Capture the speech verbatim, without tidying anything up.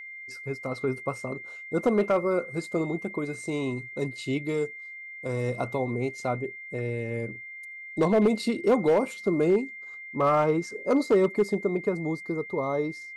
ressuscitar as coisas do passado. Eu também tava ressuscitando muita coisa assim, antiga, é, atualmente, sabe? É, normalmente eu gosto também, mas eu não sei, é porque eu sinto também que as músicas atuais